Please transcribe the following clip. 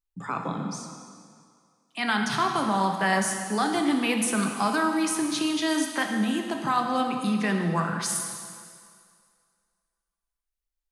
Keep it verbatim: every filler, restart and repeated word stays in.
problems. And on top of all of this, London had made some other recent changes that made the problem even worse.